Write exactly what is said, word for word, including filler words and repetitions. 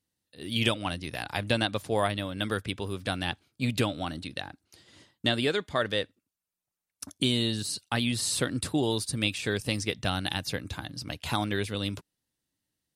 You don't want to do that. I've done that before. I know a number of people who have done that. You don't want to do that. Now, the other part of it is I use certain tools to make sure things get done at certain times. My calendar is really important.